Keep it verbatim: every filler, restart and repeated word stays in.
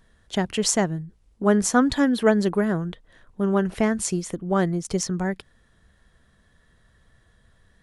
Chapter seven. One sometimes runs aground when one fancies that one is disembarking.